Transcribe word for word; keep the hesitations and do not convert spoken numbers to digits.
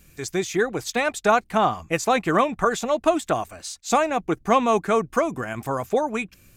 this year with Stamps dot com. It's like your own personal post office. Sign up with promo code PROGRAM for a four-week